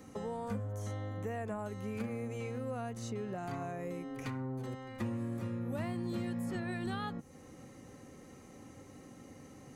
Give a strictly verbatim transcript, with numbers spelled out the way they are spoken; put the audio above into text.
want, then I'll give you what you like. When you turn up